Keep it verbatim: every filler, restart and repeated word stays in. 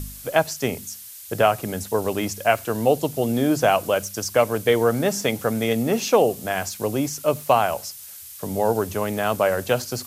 of Epstein's. The documents were released after multiple news outlets discovered they were missing from the initial mass release of files. For more, we're joined now by our Justice